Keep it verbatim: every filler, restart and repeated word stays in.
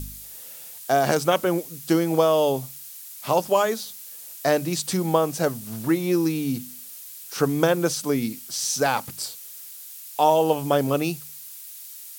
uh, has not been doing well health-wise, and these two months have really tremendously sapped all of my money